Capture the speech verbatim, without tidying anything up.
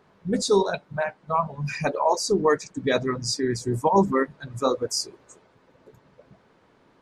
Mitchell and McDonnell had also worked together on the series "Revolver" and "Velvet Soup".